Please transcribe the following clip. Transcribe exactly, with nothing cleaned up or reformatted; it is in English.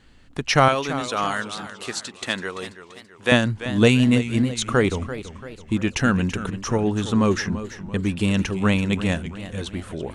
the child in his arms and kissed it tenderly. Then, laying it in its cradle, he determined to control his emotion and began to reign again as before.